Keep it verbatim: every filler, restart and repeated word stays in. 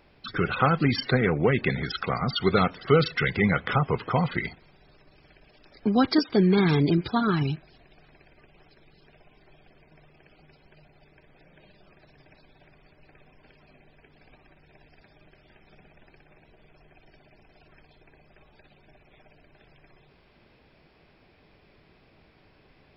could hardly stay awake in his class without first drinking a cup of coffee. What does the man imply?